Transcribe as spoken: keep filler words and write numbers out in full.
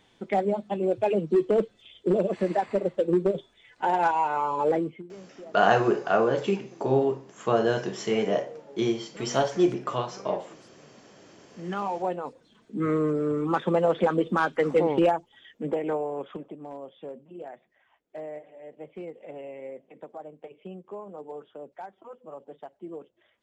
porque habían salido calentitos y luego tendrá que referirnos a la incidencia. But I would, I would actually go further to say that it's precisely because of... No, bueno, mmm, más o menos la misma tendencia oh. de los últimos eh, días. Eh, es decir, eh, ciento cuarenta y cinco nuevos eh, casos, brotes activos